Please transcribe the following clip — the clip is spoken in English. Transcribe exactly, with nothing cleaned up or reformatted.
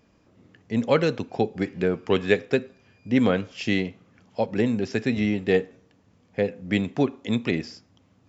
In order to cope with the projected demand, she outlined the strategy that had been put in place